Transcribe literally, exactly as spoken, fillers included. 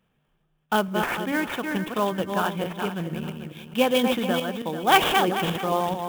of the spiritual control that God has given me, get into the fleshly control